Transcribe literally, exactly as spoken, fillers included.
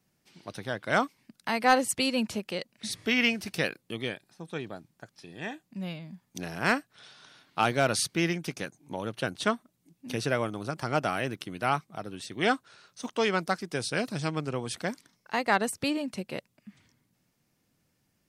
어떻게 할까요? I got a speeding ticket. speeding ticket. 요게 속도 위반 딱지. 네. 네. I got a speeding ticket. 뭐 어렵지 않죠? get이라고 하는 동사 당하다의 느낌이다. 알아두시고요. 속도 위반 딱지 뗐어요. 다시 한번 들어보실까요? I got a speeding ticket.